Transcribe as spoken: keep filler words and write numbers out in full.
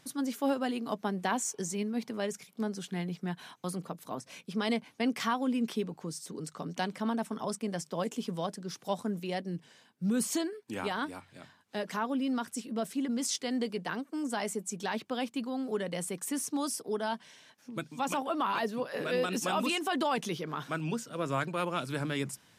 muss man sich vorher überlegen, ob man das sehen möchte, weil das kriegt man so schnell nicht mehr aus dem Kopf raus. Ich meine, wenn Caroline Kebekus zu uns kommt, dann kann man davon ausgehen, dass deutliche Worte gesprochen werden müssen. Ja, ja, ja. ja. Äh, Caroline macht sich über viele Missstände Gedanken, sei es jetzt die Gleichberechtigung oder der Sexismus oder man, was man, auch immer. Also äh, man, man, ist man auf muss, jeden Fall deutlich immer. Man muss aber sagen, Barbara, also wir haben ja jetzt